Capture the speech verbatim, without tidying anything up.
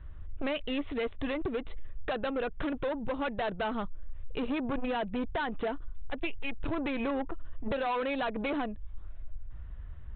ਮੈਂ ਇਸ ਰੈਸਟੋਰੈਂਟ ਵਿੱਚ ਕਦਮ ਰੱਖਣ ਤੋਂ ਬਹੁਤ ਡਰਦਾ ਹਾਂ। ਇਹ ਬੁਨਿਆਦੀ ਢਾਂਚਾ ਅਤੇ ਇੱਥੋਂ ਦੇ ਲੋਕ ਡਰਾਉਣੇ ਲੱਗਦੇ ਹਨ।